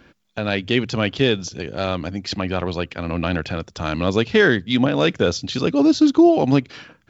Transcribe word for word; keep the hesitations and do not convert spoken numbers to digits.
and I gave it to my kids. Um, I think my daughter was like, I don't know, nine or ten at the time. And I was like, here, you might like this. And she's like, oh, this is cool. I'm like,